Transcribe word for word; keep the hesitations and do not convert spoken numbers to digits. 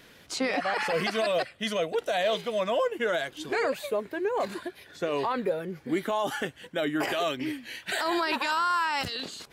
True. So he's gonna, he's like, what the hell's going on here, actually? There's something up. So I'm done. We call it, no, you're dung. Oh my gosh.